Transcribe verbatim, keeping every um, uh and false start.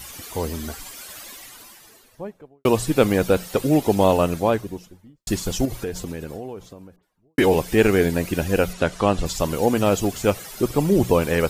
koihimme. Vaikka voi olla sitä mieltä, että ulkomaalainen vaikutus vississä suhteessa meidän oloissamme voi olla terveellinenkin ja herättää kansassamme ominaisuuksia, jotka muutoin eivät